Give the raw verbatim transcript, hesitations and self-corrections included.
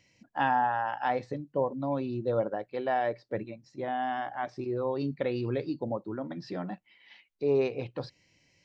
a, a ese entorno y de verdad que la experiencia ha sido increíble y como tú lo mencionas, eh, esto